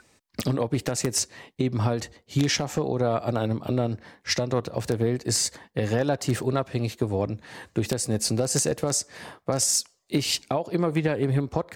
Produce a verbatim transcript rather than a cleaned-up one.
Und ob ich das jetzt eben halt hier schaffe oder an einem anderen Standort auf der Welt, ist relativ unabhängig geworden durch das Netz. Und das ist etwas, was ich auch immer wieder eben im Podcast